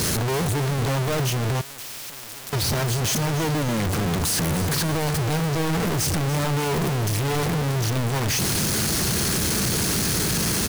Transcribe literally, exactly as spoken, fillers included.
wprowadzono zarzeczną linię produkcyjną, które będą spełniały dwie możliwości.